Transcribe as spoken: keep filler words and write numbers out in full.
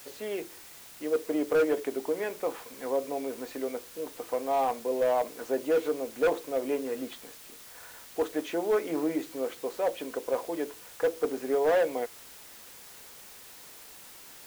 России. И вот при проверке документов в одном из населенных пунктов она была задержана для установления личности. После чего и выяснилось, что Савченко проходит как подозреваемая